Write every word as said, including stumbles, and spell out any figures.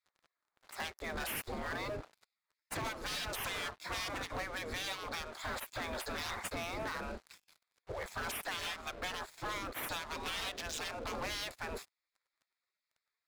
Take you this morning to events that are prominently revealed in First Kings nineteen, and we first have the bitter fruits of Elijah's unbelief and